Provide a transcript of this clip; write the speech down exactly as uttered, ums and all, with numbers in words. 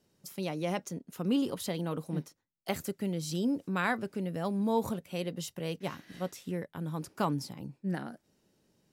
van ja, je hebt een familieopstelling nodig om het echt te kunnen zien. Maar we kunnen wel mogelijkheden bespreken ja, wat hier aan de hand kan zijn. Nou,